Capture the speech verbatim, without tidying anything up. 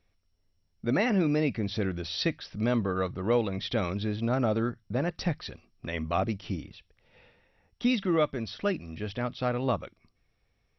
The man whom many consider the sixth member of the Rolling Stones is none other than a Texan named Bobby Keys. Keys grew up in Slayton, just outside of Lubbock.